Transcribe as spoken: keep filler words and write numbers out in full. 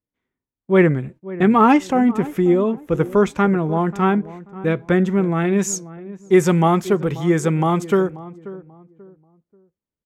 Wait a minute. Am I starting to feel, for the first time in a long time, that Benjamin Linus is a monster, but he is a monster